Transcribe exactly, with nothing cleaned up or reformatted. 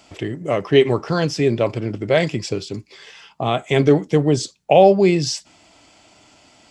to uh, create more currency and dump it into the banking system. Uh, and there, there was always